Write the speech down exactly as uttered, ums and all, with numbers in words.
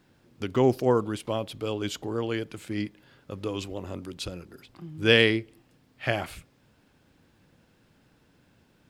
the go-forward responsibility squarely at the feet of those one hundred senators. Mm-hmm. They have